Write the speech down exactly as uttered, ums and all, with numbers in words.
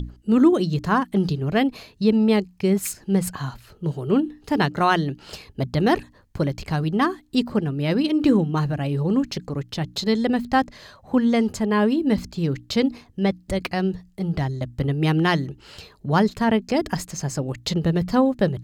ሙሉ እይታ እንዲኖረን የሚያግዝ መጽሐፍ መሆኑን ተናግረዋል። መደመር ፖለቲካዊና ኢኮኖሚያዊ እንዲሁም ማህበራዊ የሆኑ ችግሮቻችንን ለመፍታት ሁለንተናዊ መፍትሄዎችን መጠቀም እንዳለብንም ያምናል። ዋልታ ረገጥ አስተሳሰቦችን በመተው